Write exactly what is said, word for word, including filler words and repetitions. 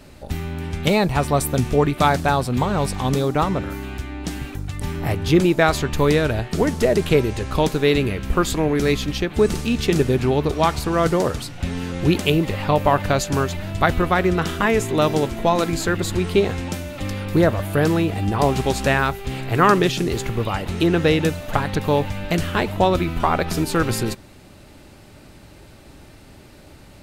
and has less than forty-five thousand miles on the odometer. At Jimmy Vasser Toyota, we're dedicated to cultivating a personal relationship with each individual that walks through our doors. We aim to help our customers by providing the highest level of quality service we can. We have a friendly and knowledgeable staff, and our mission is to provide innovative, practical, and high-quality products and services